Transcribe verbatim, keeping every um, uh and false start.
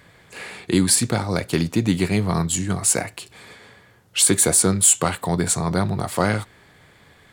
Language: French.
Et aussi par la qualité des grains vendus en sac. Je sais que ça sonne super condescendant, mon affaire,